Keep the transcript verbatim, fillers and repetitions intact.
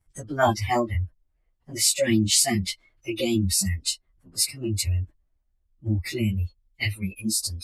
The blood held him, and the strange scent, the game scent, that was coming to him more clearly every instant.